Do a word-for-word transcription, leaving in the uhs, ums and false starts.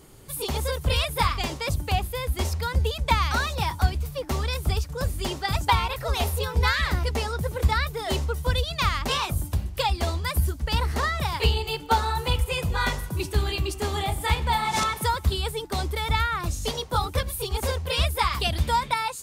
Sim, a surpresa! Tantas peças escondidas! Olha, oito figuras exclusivas para colecionar! Cabelo de verdade e purpurina! Esse calhou uma super rara! Pini Pom Mix e Smart, mistura e mistura sem parar! Só aqui as encontrarás! Pini Pom, cabecinha surpresa! Quero todas!